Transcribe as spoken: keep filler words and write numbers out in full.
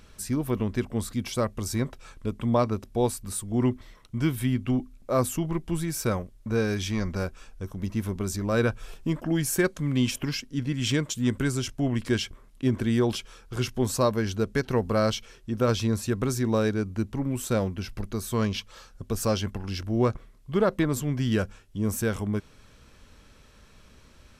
Silva não ter conseguido estar presente na tomada de posse de Seguro devido à sobreposição da agenda. A comitiva brasileira inclui sete ministros e dirigentes de empresas públicas, entre eles responsáveis da Petrobras e da Agência Brasileira de Promoção de Exportações. A passagem por Lisboa dura apenas um dia e encerra uma